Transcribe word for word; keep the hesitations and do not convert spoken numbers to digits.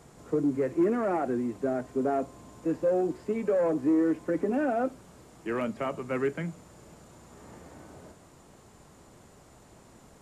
Couldn't get in or out of these docks without this old sea dog's ears pricking up. You're on top of everything?